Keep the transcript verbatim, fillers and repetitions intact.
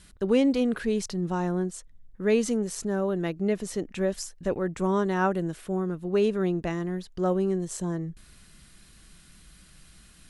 The wind increased in violence, raising the snow in magnificent drifts that were drawn out in the form of wavering banners blowing in the sun.